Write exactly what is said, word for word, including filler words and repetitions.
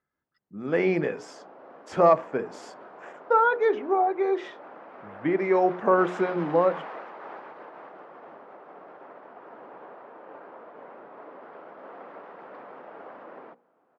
leanest, toughest, thuggish, ruggish, video person, lunch.